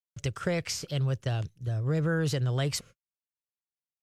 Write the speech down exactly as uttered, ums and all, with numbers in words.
the creeks and with the, the rivers and the lakes.